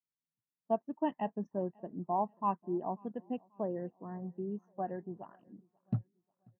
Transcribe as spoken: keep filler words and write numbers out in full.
Subsequent episodes that involve hockey also depict players wearing these sweater designs.